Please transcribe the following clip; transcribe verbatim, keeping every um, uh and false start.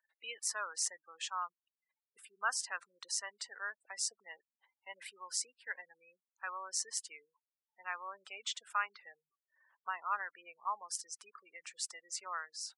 "Be it so," said Beauchamp. "If you must have me descend to earth, I submit, and if you will seek your enemy, I will assist you, and I will engage to find him, my honor being almost as deeply interested as yours."